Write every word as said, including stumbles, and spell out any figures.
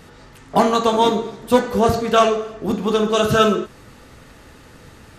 অন্যতম চক্ষু হসপিটাল উদ্বোধন করেছেন